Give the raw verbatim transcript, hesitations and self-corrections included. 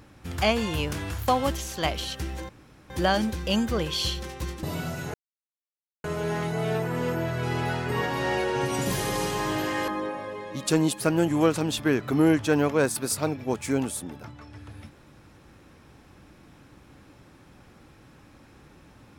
au forward slash learn English. 이천이십삼년 유월 삼십일 금요일 저녁의 에스비에스 한국어 주요 뉴스입니다.